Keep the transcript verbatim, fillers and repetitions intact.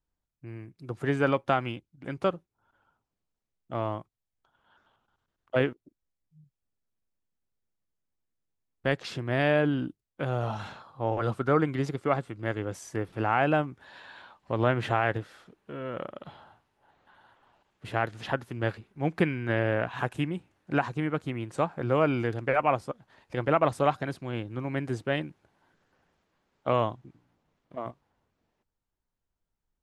امم دومفريز ده اللي هو بتاع مين، الانتر؟ اه. طيب. باك شمال. آه. هو لو في الدوري الانجليزي كان في واحد في دماغي، بس في العالم والله مش عارف. آه. مش عارف، مفيش حد في دماغي. ممكن آه حكيمي. لا، حكيمي باك يمين صح، اللي هو اللي كان بيلعب على الص... اللي كان بيلعب على صلاح، كان اسمه ايه، نونو مينديز باين. اه. اه.